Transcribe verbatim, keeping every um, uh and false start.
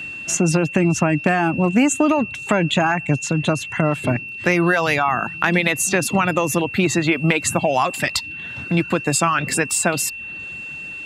Or things like that. Well, these little fur jackets are just perfect. They really are. I mean, it's just one of those little pieces. It makes the whole outfit when you put this on because it's so